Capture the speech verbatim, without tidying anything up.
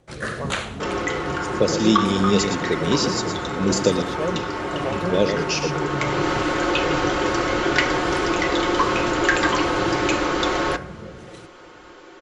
В последние несколько месяцев мы стали важным шагом.